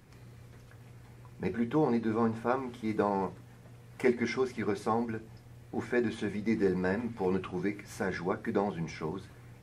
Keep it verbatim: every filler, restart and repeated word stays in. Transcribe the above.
Mais plutôt on est devant une femme qui est dans quelque chose qui ressemble au fait de se vider d'elle-même pour ne trouver sa joie que dans une chose,